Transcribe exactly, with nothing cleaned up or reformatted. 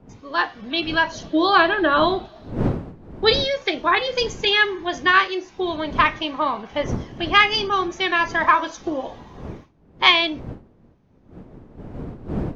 left, maybe left school. I don't know. What do you think? Why do you think Sam was not in school when Kat came home? Because when Kat came home, Sam asked her how was school. And